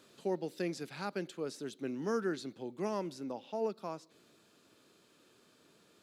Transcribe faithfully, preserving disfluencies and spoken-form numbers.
horrible things have happened to us. There's been murders and pogroms and the Holocaust.